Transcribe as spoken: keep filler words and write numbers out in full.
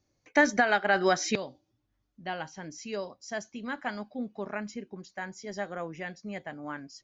A efectes de la graduació de la sanció, s'estima que no concorren circumstàncies agreujants ni atenuants.